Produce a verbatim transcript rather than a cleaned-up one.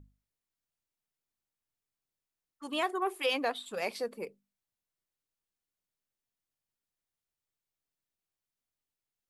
তুমি আর তোমার ফ্রেন্ড আসছো একসাথে?